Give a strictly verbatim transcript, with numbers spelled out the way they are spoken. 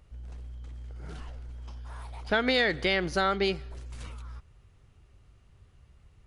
Come here, damn zombie.